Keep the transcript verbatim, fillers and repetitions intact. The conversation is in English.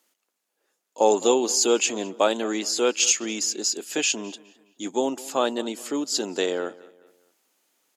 Although searching in binary search trees is efficient, you won't find any fruits in there.